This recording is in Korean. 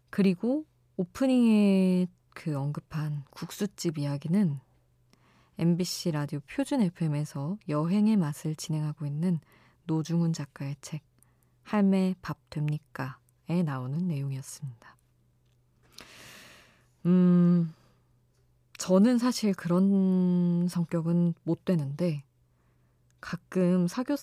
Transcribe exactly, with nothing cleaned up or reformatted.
그리고 오프닝에 그 언급한 국수집 이야기는 엠비씨 라디오 표준 에프엠에서 여행의 맛을 진행하고 있는 노중훈 작가의 책 할매 밥 됩니까?에 나오는 내용이었습니다. 음, 저는 사실 그런 성격은 못 되는데 가끔 사교,